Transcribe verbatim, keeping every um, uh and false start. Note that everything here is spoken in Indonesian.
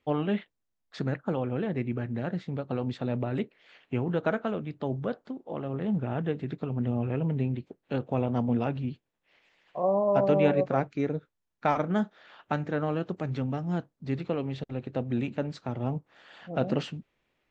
Oleh sebenarnya kalau oleh-oleh ada di bandara sih, Mbak, kalau misalnya balik, ya udah karena kalau di Toba tuh oleh-olehnya nggak ada. Jadi kalau mending oleh-oleh mending di eh, Kuala Namu lagi atau di hari Oh, terakhir. Karena antrian oleh tuh panjang banget. Jadi kalau misalnya kita beli kan sekarang, eh, mm-mm. terus